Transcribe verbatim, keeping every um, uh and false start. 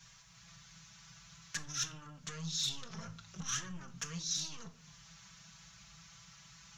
Ты уже надоела, уже надоел.